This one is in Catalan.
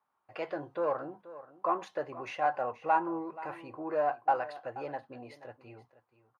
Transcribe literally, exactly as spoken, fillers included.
Aquest entorn consta dibuixat al plànol que figura a l'expedient administratiu.